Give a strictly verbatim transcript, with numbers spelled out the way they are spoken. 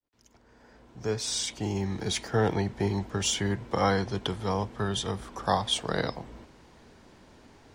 This scheme is currently being pursued by the developers of Crossrail.